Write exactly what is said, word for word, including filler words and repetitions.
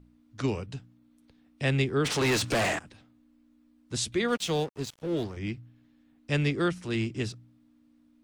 good and the earthly is bad. The spiritual is holy and the earthly is